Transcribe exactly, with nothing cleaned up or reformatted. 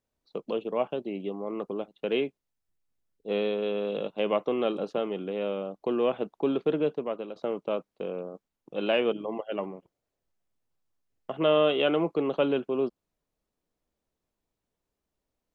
ستاشر واحد يجمعوا لنا كل واحد فريق. آه، هيبعتوا لنا الأسامي اللي هي كل واحد، كل فرقة تبعت الأسامي بتاعت آه، اللعيبة اللي هم هيلعبوا معاهم. احنا يعني ممكن نخلي الفلوس